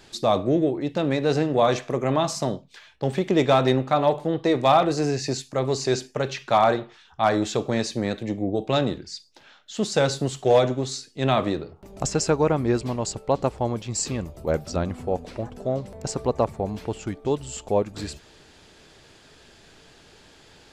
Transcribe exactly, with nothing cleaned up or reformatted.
da Google e também das linguagens de programação. Então fique ligado aí no canal que vão ter vários exercícios para vocês praticarem aí o seu conhecimento de Google Planilhas. Sucesso nos códigos e na vida! Acesse agora mesmo a nossa plataforma de ensino, web design foco ponto com. Essa plataforma possui todos os códigos